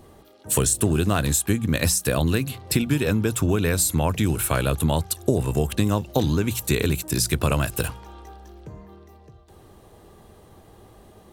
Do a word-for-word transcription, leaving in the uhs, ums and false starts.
For store næringsbygg med S D-anlegg tilbyr N B to L E Smart jordfeilautomat overvåkning av alle viktige elektriske parametre.